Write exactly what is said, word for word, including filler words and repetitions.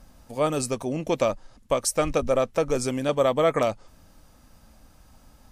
افغان زده کوونکو ته پاکستان ته د راتګ زمینه برابره کړه.